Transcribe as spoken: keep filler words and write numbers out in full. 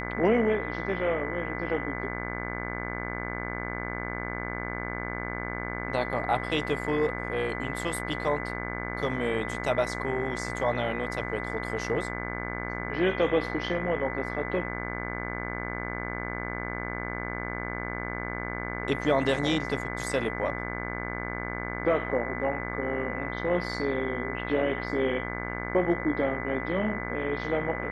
Oui, oui, j'ai déjà, oui, j'ai déjà goûté. D'accord. Après, il te faut euh, une sauce piquante comme euh, du tabasco ou si tu en as un autre, ça peut être autre chose. J'ai le tabasco chez moi, donc ça sera top. Et puis en dernier, il te faut du sel et poivre. D'accord, donc euh, en soi, c'est, je dirais que c'est pas beaucoup d'ingrédients et j'ai la,